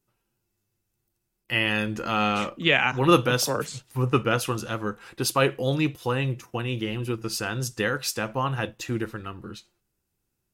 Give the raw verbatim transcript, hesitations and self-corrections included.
And uh, yeah, one of the best, of one of the best ones ever. Despite only playing twenty games with the Sens, Derek Stepan had two different numbers.